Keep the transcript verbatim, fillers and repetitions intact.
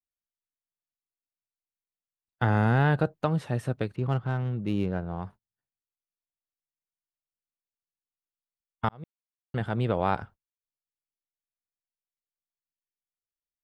อาก็ต้องใช้สเปกที่ค่อนข้างดีอะเนาะอ๋อมีไหมครับมีแบบว่า